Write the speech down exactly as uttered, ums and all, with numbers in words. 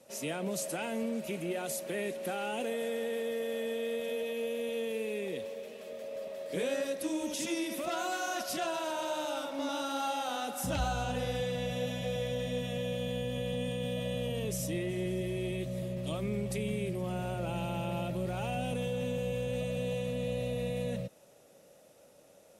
Siamo stanchi di aspettare che tu ci faccia ammazzare. Sì, continua a lavorare.